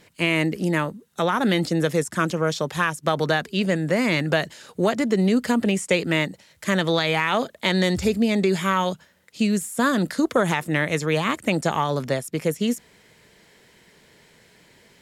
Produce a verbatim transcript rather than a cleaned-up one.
And, you know, a lot of mentions of his controversial past bubbled up even then. But what did the new company statement kind of lay out? And then take me into how Hugh's son, Cooper Hefner, is reacting to all of this, because he's